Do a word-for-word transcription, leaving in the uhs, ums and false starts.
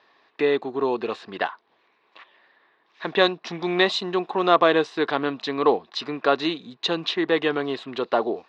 개국으로 늘었습니다. 한편 중국 내 신종 코로나 바이러스 감염증으로 지금까지 이천칠백여 명이 숨졌다고